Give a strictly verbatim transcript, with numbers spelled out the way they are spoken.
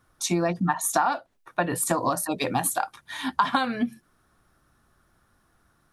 too like messed up, but it's still also a bit messed up. Um,